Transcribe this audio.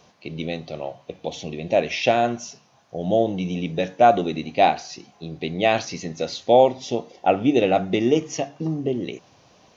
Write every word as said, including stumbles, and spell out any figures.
che diventano e possono diventare chance o mondi di libertà dove dedicarsi, impegnarsi senza sforzo al vivere la bellezza in bellezza.